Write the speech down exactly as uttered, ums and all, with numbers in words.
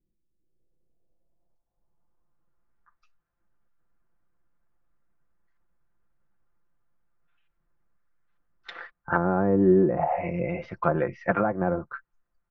Ah, el, eh, ¿ese cuál es? El Ragnarok.